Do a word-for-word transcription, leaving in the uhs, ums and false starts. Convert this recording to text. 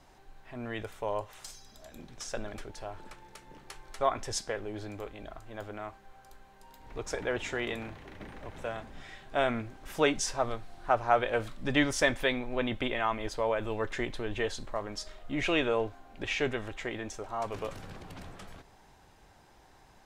Henry the Fourth and send them into attack. Don't anticipate losing, but you know, you never know. Looks like they're retreating up there. Um, fleets have a have a habit of, they do the same thing when you beat an army as well, where they'll retreat to an adjacent province. Usually they'll they should have retreated into the harbour, but